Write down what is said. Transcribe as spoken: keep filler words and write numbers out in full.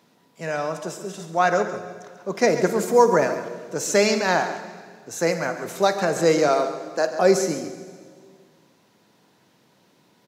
You know, it's just, it's just wide open. Okay, different foreground. The same act. The same act. Reflect has a, uh, that icy